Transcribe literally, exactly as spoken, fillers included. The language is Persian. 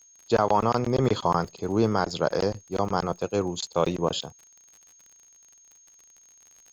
جوانان نمیخواهند که روی مزرعه یا مناطق روستایی باشند.